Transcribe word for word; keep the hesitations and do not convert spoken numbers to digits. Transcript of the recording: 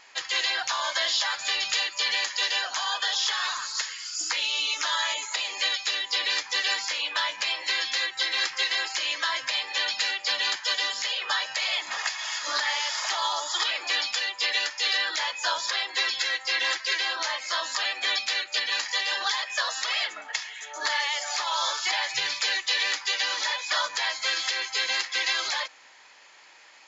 All the shots, do do do do do do, all the shots. See my fin, do do do do do do. See my fin, do do do do do do. See my fin, do do do do do do. See my fin. Let's all swim, do do do do do do. Let's all swim, do do do do do do. Let's all swim, do do do do do do. Let's all swim. Let's all dance, do do do do do do. Let's all dance, do do do do do do. Let's